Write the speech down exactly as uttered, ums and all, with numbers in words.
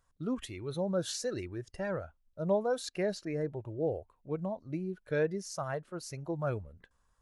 Lootie was almost silly with terror, and although scarcely able to walk, would not leave Curdie's side for a single moment.